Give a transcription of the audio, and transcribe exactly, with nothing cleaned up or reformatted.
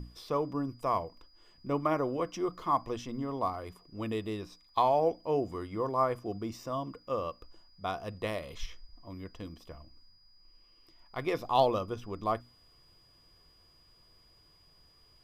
sobering thought. No matter what you accomplish in your life, when it is all over, your life will be summed up by a dash on your tombstone. I guess all of us would like